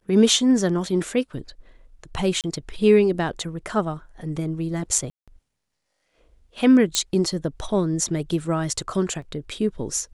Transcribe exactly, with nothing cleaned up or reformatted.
Remissions are not infrequent, the patient appearing about to recover and then relapsing. Hemorrhage into the pons may give rise to contracted pupils.